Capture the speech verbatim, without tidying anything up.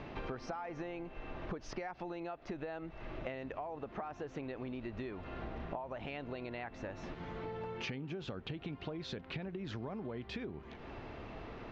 for sizing, put scaffolding up to them, and all of the processing that we need to do, all the handling and access. Changes are taking place at Kennedy's runway too.